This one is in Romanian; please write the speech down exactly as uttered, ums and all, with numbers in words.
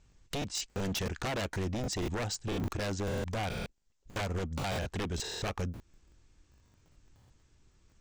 Știți că încercarea credinței voastre lucrează răbdarea, dar răbdarea trebuie să facă